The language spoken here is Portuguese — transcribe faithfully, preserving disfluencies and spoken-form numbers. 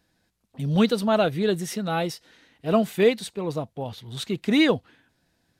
E muitas maravilhas e sinais eram feitos pelos apóstolos. Os que criam